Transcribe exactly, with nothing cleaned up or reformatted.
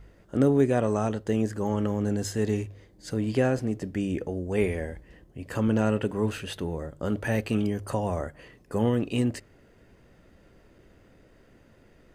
I know we got a lot of things going on in the city, so you guys need to be aware when you're coming out of the grocery store, unpacking your car, going into